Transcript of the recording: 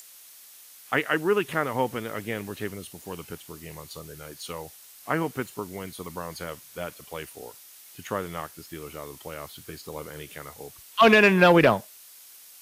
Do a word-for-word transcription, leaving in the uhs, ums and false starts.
I, I really kind of hope, and again, we're taping this before the Pittsburgh game on Sunday night, so I hope Pittsburgh wins so the Browns have that to play for, to try to knock the Steelers out of the playoffs if they still have any kind of hope. Oh, no, no, no, no, we don't.